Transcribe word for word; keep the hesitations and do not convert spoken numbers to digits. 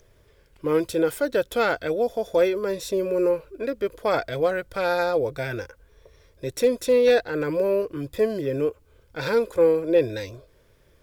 Mountain Afadjato a ɛwɔ hɔhɔe mansin mu no ne bepɔ a ɛware paa wɔ Ghana. Ne tenten yɛ anamɔ mpem mmienu ahankron ne nnan.